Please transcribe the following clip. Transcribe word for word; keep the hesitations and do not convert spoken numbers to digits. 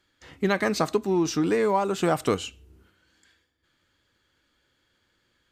ή να κάνεις αυτό που σου λέει ο άλλος ο εαυτός.